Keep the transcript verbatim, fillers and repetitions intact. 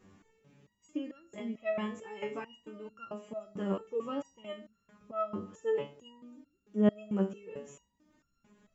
Students and parents are advised to look out for the approval stamp while selecting learning materials.